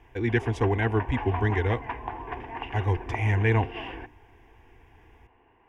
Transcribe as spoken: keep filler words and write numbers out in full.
slightly different. So whenever people bring it up, I go, damn, they don't.